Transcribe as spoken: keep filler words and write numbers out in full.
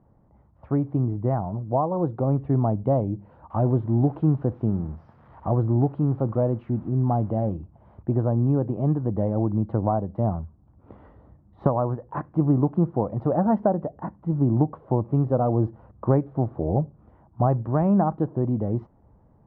three things down, while I was going through my day, I was looking for things. I was looking for gratitude in my day because I knew at the end of the day I would need to write it down. So I was actively looking for it. And so as I started to actively look for things that I was grateful for, my brain after thirty days